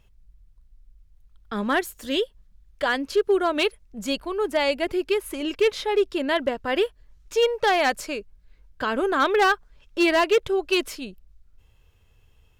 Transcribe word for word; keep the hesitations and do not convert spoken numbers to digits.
আমার স্ত্রী কাঞ্চিপুরমের যে কোনও জায়গা থেকে সিল্কের শাড়ি কেনার ব্যাপারে চিন্তায় আছে কারণ আমরা এর আগে ঠকেছি।